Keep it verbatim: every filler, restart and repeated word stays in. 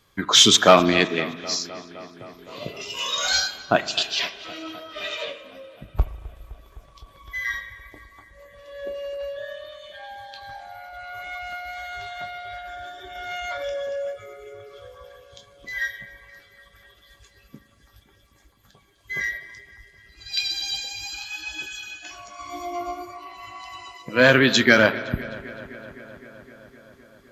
Uykusuz kalmaya değmez. Haydi git. Ver bir cigara.